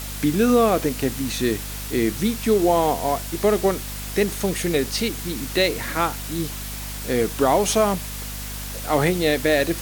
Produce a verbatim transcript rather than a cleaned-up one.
billeder, den kan vise øh, videoer, og i bund og grund den funktionalitet, vi i dag har i øh, browser, afhængig af, hvad er det